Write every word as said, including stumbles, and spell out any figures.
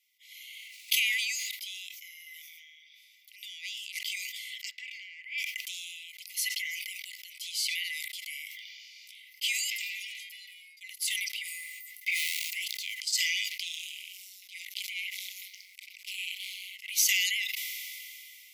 che aiuti eh, noi, il Q, a parlare di, di queste piante importantissime, le orchidee. Q è una delle collezioni più, più vecchie, diciamo, di, di orchidee, che risale a